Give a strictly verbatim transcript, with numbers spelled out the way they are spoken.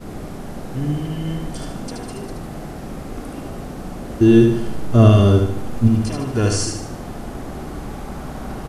嗯，这样子，呃，你这样的是。